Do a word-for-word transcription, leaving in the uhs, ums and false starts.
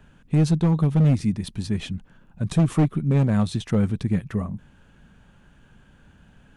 He is a dog of an easy disposition, and too frequently allows his drover to get drunk.